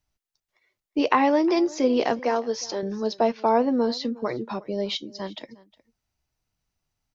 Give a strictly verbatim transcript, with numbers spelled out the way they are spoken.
The island and city of Galveston was by far the most important population center.